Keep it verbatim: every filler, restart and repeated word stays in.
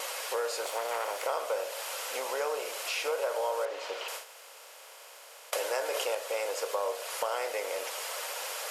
Versus when you're an incumbent, you really should have already. And then the campaign is about finding and